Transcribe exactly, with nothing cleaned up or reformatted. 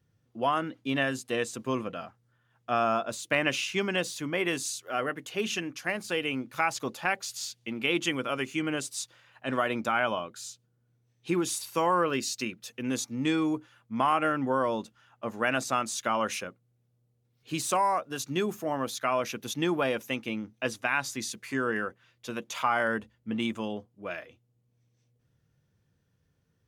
Juan Inés de Sepúlveda, uh, a Spanish humanist who made his uh, reputation translating classical texts, engaging with other humanists, and writing dialogues. He was thoroughly steeped in this new, modern world of Renaissance scholarship. He saw this new form of scholarship, this new way of thinking, as vastly superior to the tired medieval way.